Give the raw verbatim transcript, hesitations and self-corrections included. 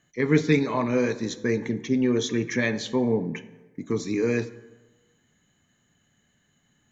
Everything on earth is being continuously transformed because the earth